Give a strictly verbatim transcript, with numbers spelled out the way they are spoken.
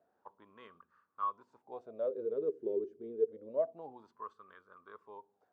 what we named. Now, this of course another is another flaw, which means that we do not know who this person is, and therefore